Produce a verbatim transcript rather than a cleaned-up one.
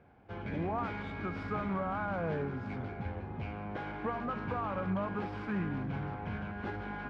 Watch the sunrise from the bottom of the sea.